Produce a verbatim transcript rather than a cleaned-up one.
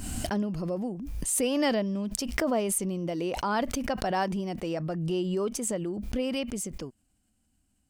ಅನುಭವವು ಸೇನರನ್ನು ಚಿಕ್ಕ ವಯಸ್ಸಿನಿಂದಲೇ ಆರ್ಥಿಕ ಪರಾಧೀನತೆಯ ಬಗ್ಗೆ ಯೋಚಿಸಲು ಪ್ರೇರೇಪಿಸಿತು.